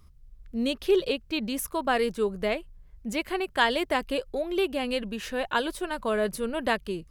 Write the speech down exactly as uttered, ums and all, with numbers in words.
নিখিল একটি ডিস্কো বারে যোগ দেয়, যেখানে কালে তাকে 'উংলি গ্যাংয়ের' বিষয়ে আলোচনা করার জন্য ডাকে।